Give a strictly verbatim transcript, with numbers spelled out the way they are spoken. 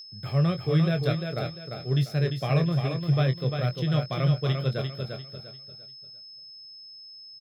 ଢଣ କୋଇଲା ଯାତ୍ରା ଓଡ଼ିଶାରେ ପାଳନ ହେଉଥିବା ଏକ ପ୍ରାଚୀନ ପାରମ୍ପରିକ ଯାତ୍ରା।